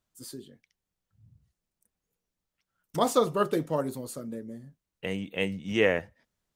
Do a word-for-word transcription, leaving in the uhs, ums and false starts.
decision. My son's birthday party is on Sunday, man. And and yeah,